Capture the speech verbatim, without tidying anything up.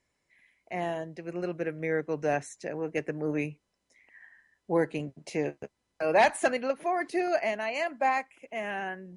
And with a little bit of miracle dust, we'll get the movie working too. So that's something to look forward to. And I am back, and